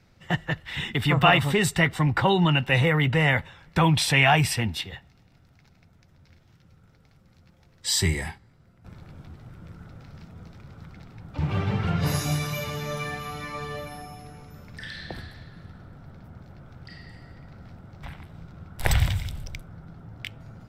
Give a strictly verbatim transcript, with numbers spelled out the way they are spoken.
If you buy Fizztech from Coleman at the Hairy Bear, don't say I sent you. See ya.